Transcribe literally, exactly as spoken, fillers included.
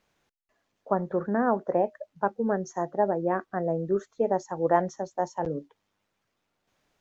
Quan tornà a Utrecht va començar a treballar en la indústria d'assegurances de salut.